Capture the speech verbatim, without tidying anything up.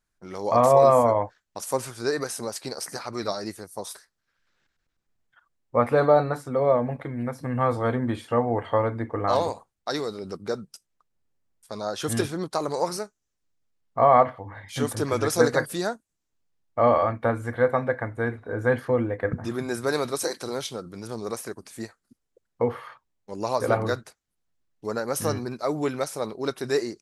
اللي هو اطفال في اه. اطفال في ابتدائي بس ماسكين اسلحه بيضاء عادي في الفصل. وهتلاقي بقى الناس اللي هو ممكن الناس من وهي صغيرين بيشربوا والحوارات دي كلها عندكم. اه ايوه، ده, ده بجد. فانا شفت امم. الفيلم بتاع لا مؤاخذه. اه عارفه. انت شفت انت المدرسه اللي كان ذكرياتك. فيها. اه، آه، انت الذكريات عندك كانت زي زي الفل كده. دي بالنسبه لي مدرسه انترناشونال بالنسبه للمدرسه اللي كنت فيها. اوف. والله يا العظيم لهوي. بجد. وانا مثلا امم. من اول مثلا اولى ابتدائي